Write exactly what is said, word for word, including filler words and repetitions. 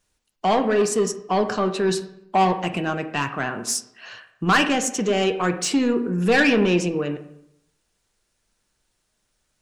all races, all cultures, all economic backgrounds. My guests today are two very amazing women